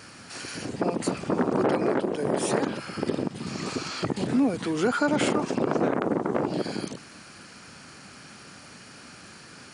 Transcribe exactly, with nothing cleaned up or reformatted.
Вот, куда мы туда и все. Вот, ну, это уже хорошо.